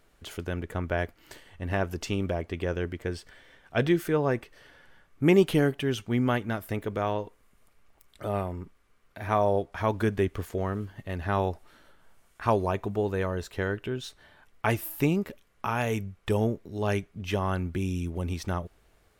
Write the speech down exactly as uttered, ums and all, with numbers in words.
for them to come back and have the team back together, because I do feel like many characters we might not think about um, how how good they perform and how how likable they are as characters. I think I don't like John B when he's not.